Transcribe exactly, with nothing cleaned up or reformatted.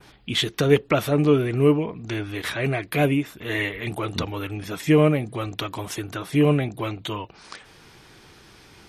y se está desplazando de nuevo desde Jaén a Cádiz eh, en cuanto a modernización, en cuanto a concentración, en cuanto